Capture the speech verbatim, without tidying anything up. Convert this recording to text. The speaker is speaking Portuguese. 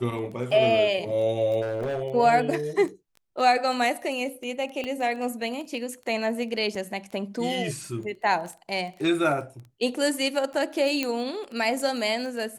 Cão, parece é... o órgão. O órgão mais conhecido é aqueles órgãos bem antigos que tem nas igrejas, né? Que tem tubos Isso. e tal. É. Exato. Inclusive, eu toquei um, mais ou menos assim.